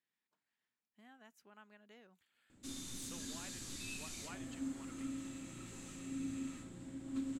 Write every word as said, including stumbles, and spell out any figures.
Yeah, that's what I'm going to do. So why did why, why did you want to be?